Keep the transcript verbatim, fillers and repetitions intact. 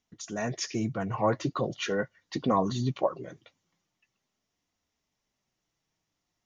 its Landscape and Horticulture Technology department.